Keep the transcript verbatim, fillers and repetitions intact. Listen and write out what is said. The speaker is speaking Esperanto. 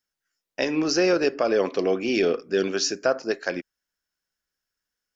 En Muzeo de Paleontologio de Universitato de Kalifornio